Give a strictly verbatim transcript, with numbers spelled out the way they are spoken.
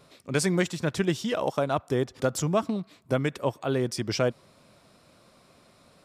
Und deswegen möchte ich natürlich hier auch ein Update dazu machen, damit auch alle jetzt hier Bescheid